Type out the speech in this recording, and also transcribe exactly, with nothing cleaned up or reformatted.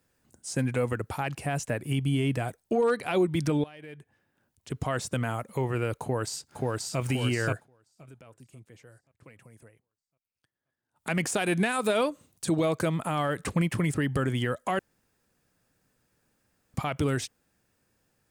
send it over to podcast at a b a dot org. I would be delighted to parse them out over the course course of the course, year of the Belted Kingfisher twenty twenty-three. I'm excited now, though, to welcome our twenty twenty-three Bird of the Year art. Popular